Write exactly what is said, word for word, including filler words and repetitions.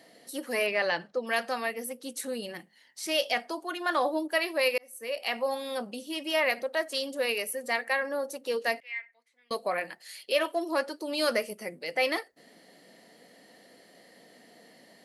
কি হয়ে গেলাম, তোমরা তো আমার কাছে কিছুই না। সে এত পরিমাণ অহংকারী হয়ে গেছে এবং বিহেভিয়ার এতটা চেঞ্জ হয়ে গেছে, যার কারণে হচ্ছে কেউ তাকে আর পছন্দ করে না। এরকম হয়তো তুমিও দেখে থাকবে, তাই না?